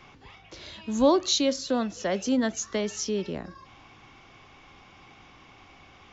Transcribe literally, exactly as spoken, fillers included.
волчье солнце одиннадцатая серия